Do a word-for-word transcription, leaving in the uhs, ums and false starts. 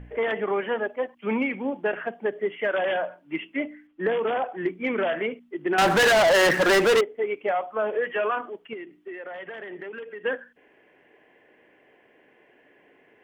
يا روجانك تنيبو درختنا الشرايا دشتي لورا لإمرالي دنابرا خريبري تيكي عطله إجلان وكي رايدار الدولة ده